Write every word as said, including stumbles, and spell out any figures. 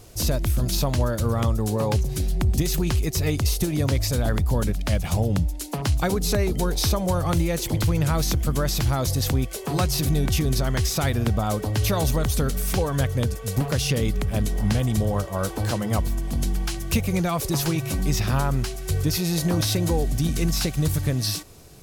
set from somewhere around the world. This week it's a studio mix that I recorded at home. I would say we're somewhere on the edge between house and progressive house this week. Lots of new tunes I'm excited about. Charles Webster, Floor Magnet, Buka Shade, and many more are coming up. Kicking it off this week is Haan. This is his new single, The Insignificance.